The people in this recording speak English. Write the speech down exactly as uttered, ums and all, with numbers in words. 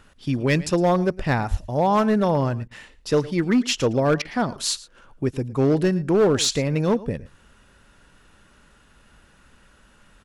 He went along the path on and on till he reached a large house with a golden door standing open.